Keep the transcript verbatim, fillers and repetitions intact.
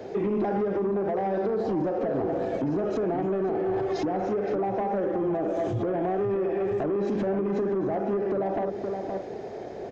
जिनका भी अगर उन्हें बड़ा है तो उसकी इज्जत करना, इज्जत से नाम लेना। सियासी इख्तिलाफात है, कोई कोई हमारे अवेसी फैमिली से कोई जाती इख्तिलाफात